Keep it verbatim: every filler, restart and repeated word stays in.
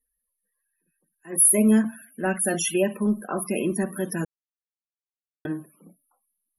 Als Sänger lag sein Schwerpunkt auf der Interpretation.